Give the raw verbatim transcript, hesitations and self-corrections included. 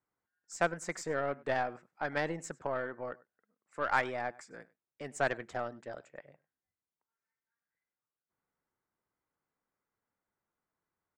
seven six zero dev. I'm adding support for I E X inside of IntelliJ.